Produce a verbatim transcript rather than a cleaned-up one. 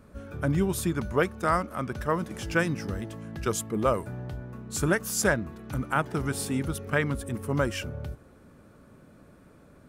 and you will see the breakdown and the current exchange rate just below. Select Send and add the receiver's payment information.